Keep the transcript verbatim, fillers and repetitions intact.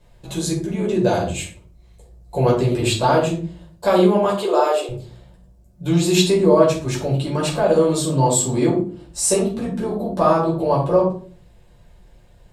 e prioridades. Com a tempestade, caiu a maquilagem dos estereótipos com que mascaramos o nosso eu, sempre preocupado com a própria